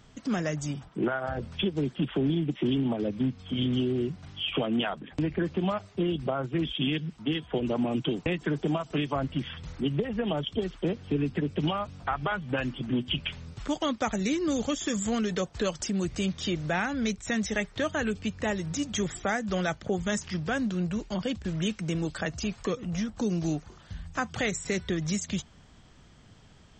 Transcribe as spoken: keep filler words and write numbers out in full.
Cette maladie. La fièvre typhoïde, c'est une maladie qui est soignable. Le traitement est basé sur des fondamentaux. Un traitement préventif. Le deuxième aspect, c'est le traitement à base d'antibiotiques. Pour en parler, nous recevons le docteur Timothée Nkieba, médecin directeur à l'hôpital d'Idjofa dans la province du Bandundu en République démocratique du Congo. Après cette discussion,